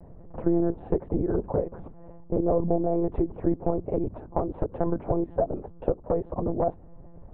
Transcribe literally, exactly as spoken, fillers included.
three hundred sixty earthquakes. A notable magnitude three point eight on September twenty-seventh took place on the west